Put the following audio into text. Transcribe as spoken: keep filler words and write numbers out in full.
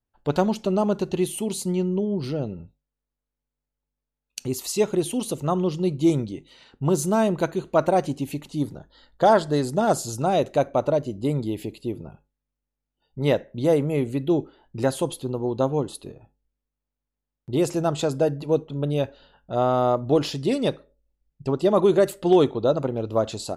Потому что нам этот ресурс не нужен. Из всех ресурсов нам нужны деньги. Мы знаем, как их потратить эффективно. Каждый из нас знает, как потратить деньги эффективно. Нет, я имею в виду для собственного удовольствия. Если нам сейчас дать вот мне э, больше денег, то вот я могу играть в плойку, да, например, два часа.